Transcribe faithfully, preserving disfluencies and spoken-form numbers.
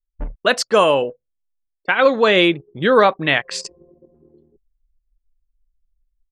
Let's go. Tyler Wade, you're up next.